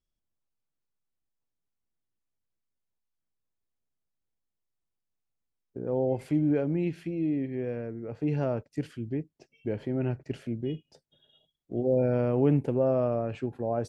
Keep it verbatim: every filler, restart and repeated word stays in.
هو في بيبقى مي في بيبقى فيها كتير في البيت، بيبقى في منها كتير في البيت و... وانت بقى شوف لو عايز